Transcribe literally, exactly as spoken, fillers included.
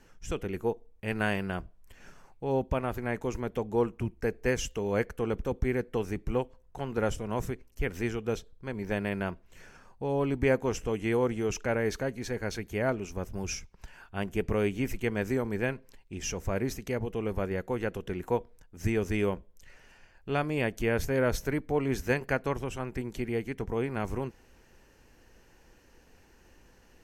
Στο τελικό ένα ένα. Ο Παναθηναϊκός με τον γκολ του Τετέ στο έκτο λεπτό πήρε το διπλό κόντρα στον Όφη, κερδίζοντας με μηδέν ένα. Ο Ολυμπιακός στο Γεώργιος Καραϊσκάκης έχασε και άλλους βαθμούς. Αν και προηγήθηκε με δύο μηδέν, ισοφαρίστηκε από το Λεβαδιακό για το τελικό δύο δύο. Λαμία και Αστέρας Τρίπολης δεν κατόρθωσαν την Κυριακή το πρωί να βρουν